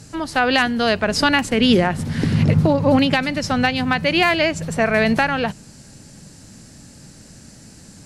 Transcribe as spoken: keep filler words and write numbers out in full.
Estamos hablando de personas heridas. Únicamente son daños materiales, se reventaron las